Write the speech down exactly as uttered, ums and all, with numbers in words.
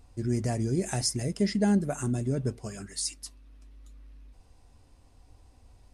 نیروی دریایی اسلحه کشیدند و عملیات به پایان رسید.